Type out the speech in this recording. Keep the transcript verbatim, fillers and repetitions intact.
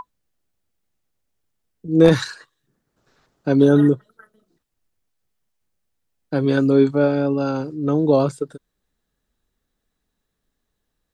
Né? A minha, no- a minha noiva, ela não gosta